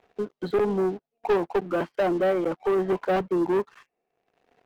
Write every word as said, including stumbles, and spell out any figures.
zo mu bwoko bwa sandali yakoze kandi ngo